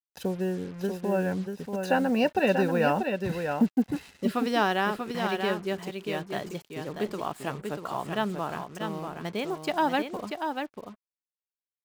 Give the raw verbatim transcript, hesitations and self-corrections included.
tror vi, vi, får, vi, vi får träna mer på det, du och jag. Det, du och jag. Det får vi göra. Det får vi göra. Herregud, jag tycker att det är jättejobbigt att vara framför kameran bara. bara. Men det är något jag övar på.